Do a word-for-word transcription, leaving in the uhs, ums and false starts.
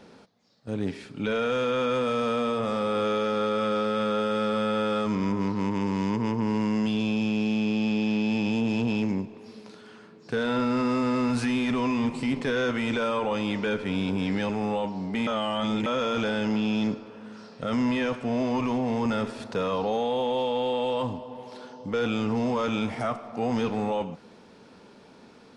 ألف لام ميم تنزيل الكتاب لا ريب فيه من رب العالمين أم يقولون افتراه بل هو الحق من رب